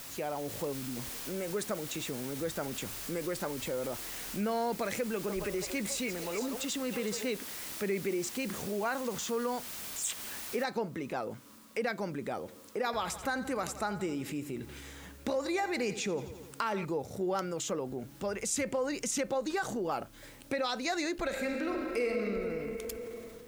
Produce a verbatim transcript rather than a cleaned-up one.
Y ahora un juego, no. Me cuesta muchísimo, me cuesta mucho. Me cuesta mucho, de verdad. No, por ejemplo, con Hyper Escape sí, me moló muchísimo Hyper Escape. Pero Hyper Escape, jugarlo solo era complicado. Era complicado. Era bastante, bastante difícil. Podría haber hecho algo jugando solo Q. Podría, se, podría, se podía jugar. Pero a día de hoy, por ejemplo, eh,